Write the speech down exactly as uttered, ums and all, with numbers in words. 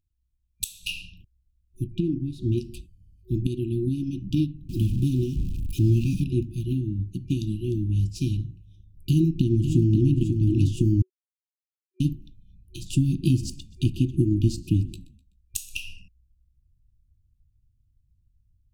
Latin Rosenick obedo lawyer madit dok bene onwore alip aryo ki pyero aryo wiye acel. En otemo cungo me loyo lacung i Chwe East i Kitgum District.